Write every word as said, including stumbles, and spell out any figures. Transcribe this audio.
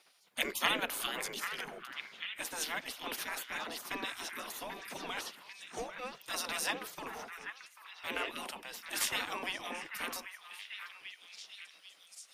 Ein Kerl wird wahnsinnig viel gelobt. Es ist wirklich unfassbar und ich finde es auch so komisch. Hupen, also der Sinn von Hupen, wenn du im Auto bist, ist ja irgendwie um...